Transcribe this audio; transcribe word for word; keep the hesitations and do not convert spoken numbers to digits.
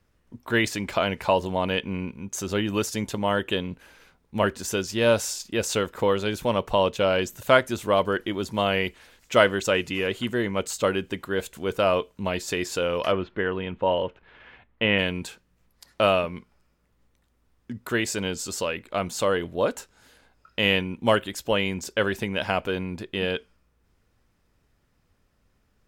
Grayson kind of calls him on it and says, "Are you listening to Mark?" And Mark just says, "Yes, yes, sir, of course. I just want to apologize. The fact is, Robert, it was my driver's idea. He very much started the grift without my say-so. I was barely involved." And um, Grayson is just like, "I'm sorry, what?" And Mark explains everything that happened. It